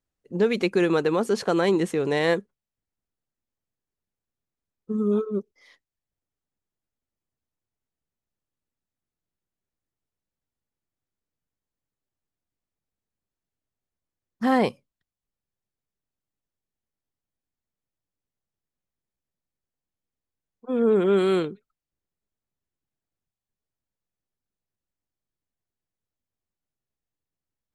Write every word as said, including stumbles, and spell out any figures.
伸びてくるまで待つしかないんですよね。うん。はい。うんうんうん。